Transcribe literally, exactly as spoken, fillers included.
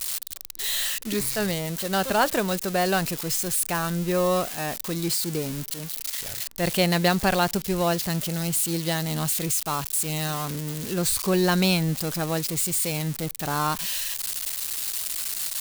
Giustamente, no, tra l'altro è molto bello anche questo scambio eh, con gli studenti, perché ne abbiamo parlato più volte anche noi, Silvia, nei nostri spazi, no? Lo scollamento che a volte si sente tra